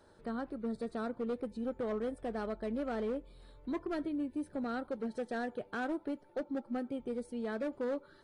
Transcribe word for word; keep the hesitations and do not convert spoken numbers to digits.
कहा कि भ्रष्टाचार को लेकर जीरो टॉलरेंस का दावा करने वाले मुख्यमंत्री नीतीश कुमार को भ्रष्टाचार के आरोपित उप मुख्यमंत्री तेजस्वी यादव को